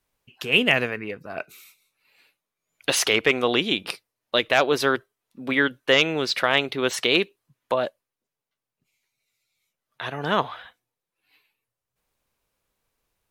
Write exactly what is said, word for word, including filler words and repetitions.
gain out of any of that? Escaping the league. Like, that was her weird thing, was trying to escape, but I don't know.